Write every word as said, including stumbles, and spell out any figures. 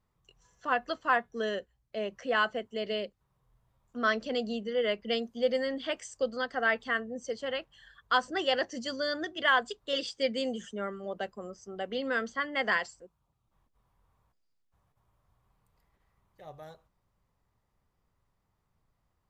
farklı farklı e, kıyafetleri mankene giydirerek, renklerinin hex koduna kadar kendini seçerek aslında yaratıcılığını birazcık geliştirdiğini düşünüyorum moda konusunda. Bilmiyorum, sen ne dersin? Ya ben